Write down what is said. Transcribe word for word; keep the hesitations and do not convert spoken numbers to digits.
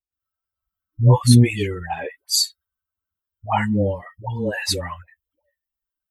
Most meteorites are more or less round.